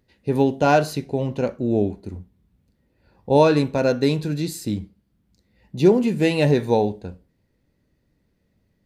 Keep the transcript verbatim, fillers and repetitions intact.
revoltar-se contra o outro. Olhem para dentro de si. De onde vem a revolta?